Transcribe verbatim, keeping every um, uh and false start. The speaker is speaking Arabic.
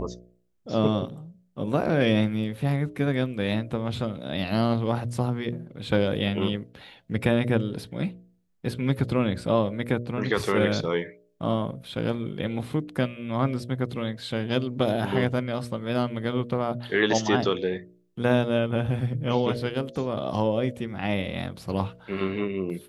اه والله يعني في حاجات كده جامدة. يعني انت مثلا، يعني انا واحد صاحبي شغال مم. يعني ميكانيكال، اسمه ايه، اسمه ميكاترونكس. اه ميكاترونكس. ميكاترونكس أيوة. اه شغال يعني، المفروض كان مهندس ميكاترونكس، شغال بقى حاجة مم. تانية اصلا بعيد عن مجاله تبع. ريل هو استيت معاه. ولا إيه؟ لا لا لا هو شغال تبع، هو اي تي معايا يعني بصراحة. مم.